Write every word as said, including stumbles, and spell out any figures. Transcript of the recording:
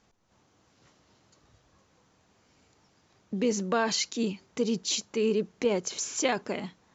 без башки три четыре пять всякая